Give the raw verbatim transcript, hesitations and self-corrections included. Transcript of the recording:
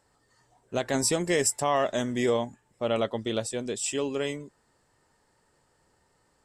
La canción que Starr envió para la compilación de Children of Bodom!